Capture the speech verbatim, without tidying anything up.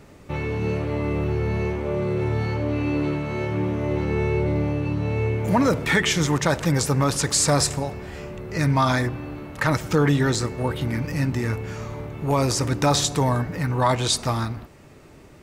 One of the pictures which I think is the most successful in my kind of thirty years of working in India was of a dust storm in Rajasthan.